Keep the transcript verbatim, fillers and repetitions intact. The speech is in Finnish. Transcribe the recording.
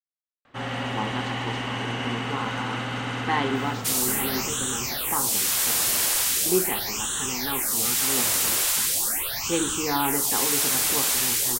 valtansa koskaan päinvastoin hänen tekemänsä palvelukset lisäsivät hänen nauttimansa lohtuutta. Sen sijaan, että olisivat tuottaneet häntä